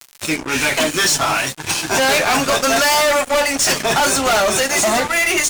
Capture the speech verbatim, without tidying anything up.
Keep Rebecca this high. No, I've got the Mayor of Wellington as well, so this is a really